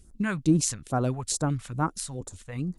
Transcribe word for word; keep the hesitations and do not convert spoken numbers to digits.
No decent fellow would stand for that sort of thing.